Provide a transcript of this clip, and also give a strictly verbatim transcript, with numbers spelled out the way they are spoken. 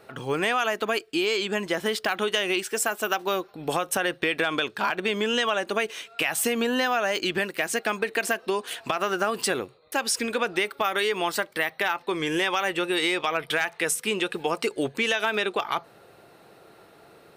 होने वाला है। तो भाई ये इवेंट जैसे ही स्टार्ट हो जाएगा इसके साथ साथ आपको बहुत सारे पेड रंबल कार्ड भी मिलने वाला है। तो भाई कैसे मिलने वाला है, इवेंट कैसे कंप्लीट कर सकते हो बता देता हूँ। चलो आप स्क्रीन के ऊपर देख पा रहे हो ये मॉन्स्टर ट्रैक का आपको मिलने वाला है, जो कि ये वाला ट्रैक का स्किन जो कि बहुत ही ओपी लगा मेरे को। आप